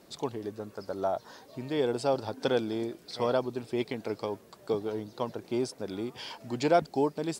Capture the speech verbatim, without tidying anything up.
ಇಸ್ಕೊಂಡು ಹೇಳಿದಂಥದ್ದಲ್ಲ. ಹಿಂದೆ ಎರಡು ಸಾವಿರದ ಹತ್ತರಲ್ಲಿ ಸೊಹರಾಬುದ್ದೀನ್ ಫೇಕ್ ಎಂಟ್ರ್ ಎನ್ಕೌಂಟರ್ ಕೇಸ್ನಲ್ಲಿ ಗುಜರಾತ್ ಕೋರ್ಟ್ನಲ್ಲಿ